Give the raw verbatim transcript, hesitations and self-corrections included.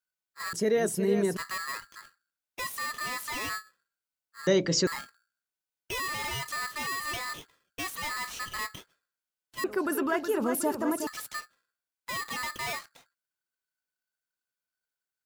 Интересный метод. Дай-ка сюда. Только бы заблокировался автоматически.